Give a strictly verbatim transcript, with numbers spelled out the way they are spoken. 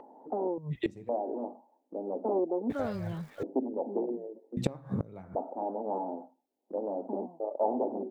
Ừ. Chị sẽ ra đúng không? Nên là Ừ, đúng rồi nhỉ. xin một cái chót là làm bậc thang ở ngoài, đó là ừ. ổn định